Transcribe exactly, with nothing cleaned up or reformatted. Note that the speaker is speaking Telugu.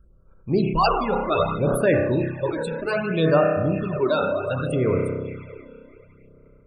మీ పార్టీ యొక్క వెబ్సైట్కు ఒక చిత్రాన్ని లేదా లింకును కూడా జత చేయవచ్చు.